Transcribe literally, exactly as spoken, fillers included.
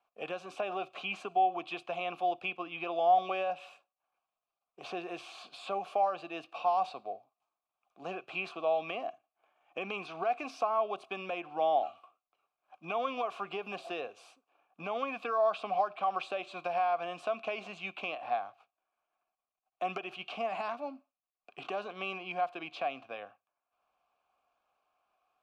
It doesn't say live peaceable with just a handful of people that you get along with. It says, as so far as it is possible, live at peace with all men. It means reconcile what's been made wrong, knowing what forgiveness is, knowing that there are some hard conversations to have, and in some cases you can't have. And but if you can't have them, it doesn't mean that you have to be chained there.